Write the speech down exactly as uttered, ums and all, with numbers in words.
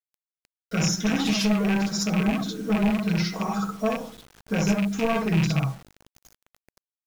Das griechische Neue Testament übernimmt den Sprachgebrauch der Septuaginta.